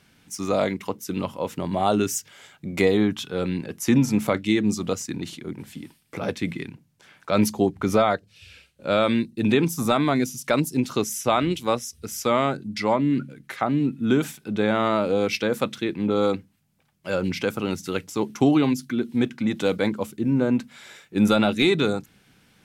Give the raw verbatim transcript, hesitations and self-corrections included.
sozusagen trotzdem noch auf normales Geld ähm, Zinsen vergeben, sodass sie nicht irgendwie pleite gehen. Ganz grob gesagt. Ähm, in dem Zusammenhang ist es ganz interessant, was Sir John Cunliffe, der äh, stellvertretende äh, ein stellvertretendes Direktoriumsmitglied der Bank of England, in seiner Rede